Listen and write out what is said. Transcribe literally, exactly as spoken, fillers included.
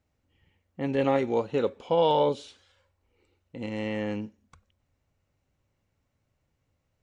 And then I will hit a pause and